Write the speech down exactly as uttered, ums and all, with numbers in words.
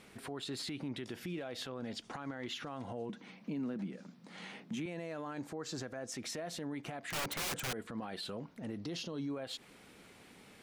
Forces seeking to defeat ISIL in its primary stronghold in Libya. G N A-aligned forces have had success in recapturing territory from ISIL, and additional U S